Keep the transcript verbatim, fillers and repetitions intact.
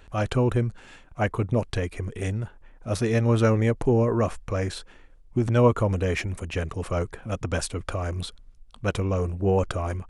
I told him I could not take him in, as the inn was only a poor, rough place, with no accommodation for gentlefolk at the best of times, let alone war-time.